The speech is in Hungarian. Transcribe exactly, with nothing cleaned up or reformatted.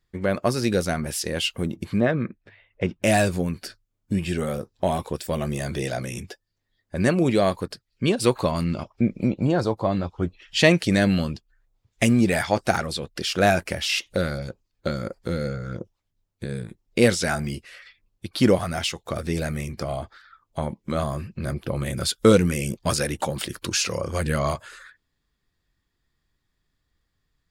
Az az igazán veszélyes, hogy itt nem egy elvont ügyről alkot valamilyen véleményt. Nem úgy alkot, mi az oka annak, mi, mi az oka annak, hogy senki nem mond ennyire határozott és lelkes ö, ö, ö, ö, érzelmi kirohanásokkal véleményt a, a, a, nem tudom én, az örmény-azeri konfliktusról, vagy a